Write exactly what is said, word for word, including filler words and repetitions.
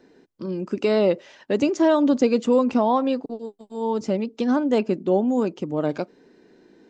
음, 그게 웨딩 촬영도 되게 좋은 경험이고 재밌긴 한데 그 너무 이렇게 뭐랄까